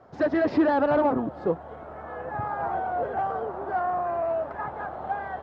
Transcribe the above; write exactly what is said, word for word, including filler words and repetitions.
Se ci riuscirei per la Roma Abruzzo.